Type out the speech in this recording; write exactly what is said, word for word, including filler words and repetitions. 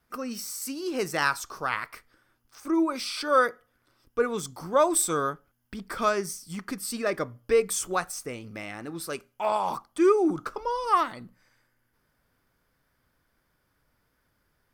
see his ass crack through his shirt, but it was grosser because you could see like a big sweat stain, man. It was like, oh, dude, come on.